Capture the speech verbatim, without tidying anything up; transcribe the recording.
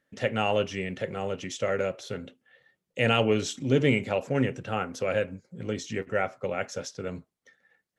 technology and technology startups. And, and I was living in California at the time, so I had at least geographical access to them.